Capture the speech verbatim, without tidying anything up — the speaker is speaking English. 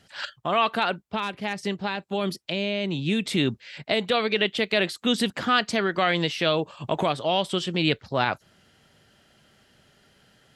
on all podcasting platforms and YouTube. And don't forget to check out exclusive content regarding the show across all social media platforms.